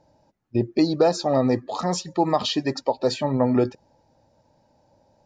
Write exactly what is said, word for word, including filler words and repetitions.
Les Pays-Bas sont l'un des principaux marchés d'exportation de l'Angleterre.